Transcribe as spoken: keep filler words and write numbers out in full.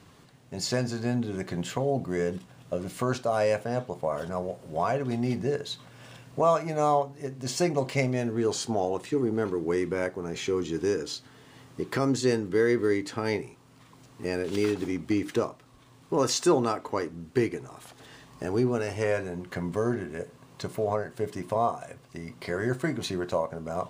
and sends it into the control grid of the first I F amplifier. Now, why do we need this? Well, you know, it, the signal came in real small. If you'll remember way back when I showed you this, it comes in very, very tiny, and it needed to be beefed up. Well, it's still not quite big enough, and we went ahead and converted it to four hundred fifty-five, the carrier frequency we're talking about,